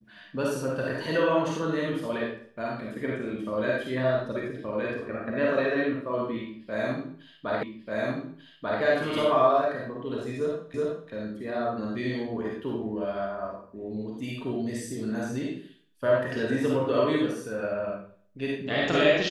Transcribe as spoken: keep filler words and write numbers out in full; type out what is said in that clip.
بس فانت كانت حلوه بقى، مشهوره ان هي بالفاولات، فاهم؟ كان فكره الفاولات فيها طريقه الفاولات وكده، كان ليها طريقه دايما الفاول بيه، فاهم؟ فاهم. بعد كده ألفين وسبعة بقى كانت برضو لذيذه، كان فيها رونالدينيو وايتو و- وموديكو وميسي والناس دي، فاهم؟ كانت لذيذه برضو قوي. بس آه، جيت يعني انت ما جيت لعبتش